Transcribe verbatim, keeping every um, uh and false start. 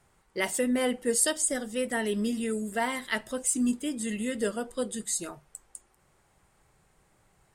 La femelle peut s'observer dans les milieux ouverts à proximité du lieu de reproduction.